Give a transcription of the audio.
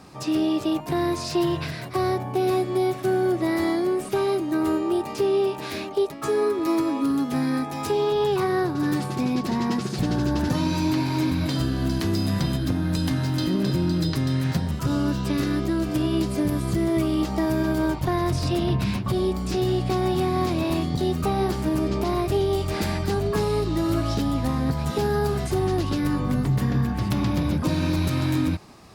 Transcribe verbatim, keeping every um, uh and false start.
散りばし果てぬフランセの道、いつもの待ち合わせ場所へ、お茶の水水道橋、市ヶ谷駅で二人、雨の日は四ツ谷のカフェで